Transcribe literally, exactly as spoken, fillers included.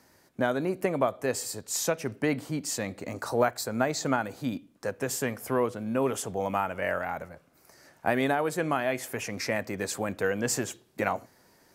Now the neat thing about this is it's such a big heat sink and collects a nice amount of heat that this thing throws a noticeable amount of air out of it. I mean, I was in my ice fishing shanty this winter, and this is, you know,